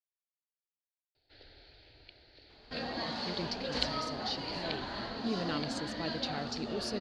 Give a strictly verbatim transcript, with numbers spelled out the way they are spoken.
According to Cancer Research U K, new analysis by the charity also